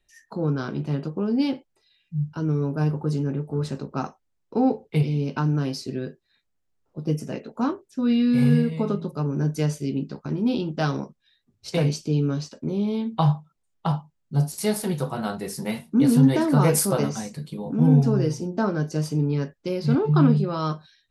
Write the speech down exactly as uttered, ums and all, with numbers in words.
コーナーみたいなところで、あの外国人の旅行者とかを、えー、案内するお手伝いとか、そういうこととかも夏休みとかにね、インターンをしたりしていましたね。あ、あ、夏休みとかなんですね。うん、休みのいっかげつとか長い時を。うん、そうです。インターンを夏休みにやって、その他の日は、